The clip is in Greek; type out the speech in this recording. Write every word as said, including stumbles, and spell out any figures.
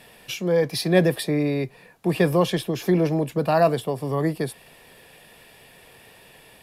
Με τη συνέντευξη που είχε δώσει στους φίλους μου τους μπεταράδες, το Θοδωρή και